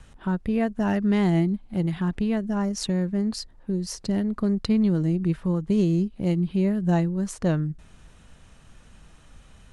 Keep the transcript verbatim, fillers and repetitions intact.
Happy are thy men, and happy are thy servants, who stand continually before thee, and hear thy wisdom.